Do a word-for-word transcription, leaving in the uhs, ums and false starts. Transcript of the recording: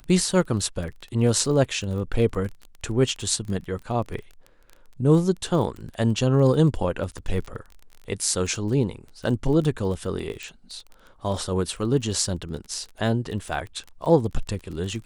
Be circumspect in your selection of a paper to which to submit your copy. Know the tone and general import of the paper, its social leanings and political affiliations, also its religious sentiments, and, in fact, all the particulars you